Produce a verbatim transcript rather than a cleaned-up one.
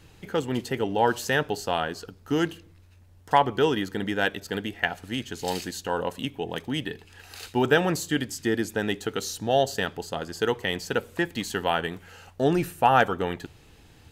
Because when you take a large sample size, a good probability is going to be that it's going to be half of each as long as they start off equal like we did. But then what students did is then they took a small sample size. They said, okay, instead of fifty surviving, only five are going to